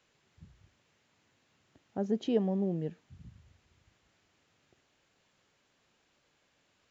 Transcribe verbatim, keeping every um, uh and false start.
а зачем он умер